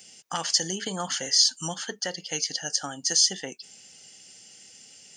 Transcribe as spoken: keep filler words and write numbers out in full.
After leaving office, Mofford dedicated her time to civic